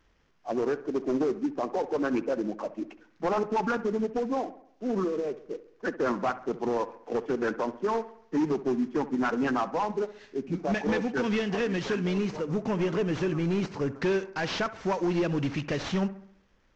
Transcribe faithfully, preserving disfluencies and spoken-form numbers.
Alors est-ce que le Congo existe encore comme un État démocratique? Voilà le problème que nous nous posons. Pour le reste, c'est un vaste pro procès d'intention, c'est une opposition qui n'a rien à vendre et qui... Mais, mais vous conviendrez, monsieur le ministre, vous conviendrez, monsieur le ministre, qu'à chaque fois où il y a modification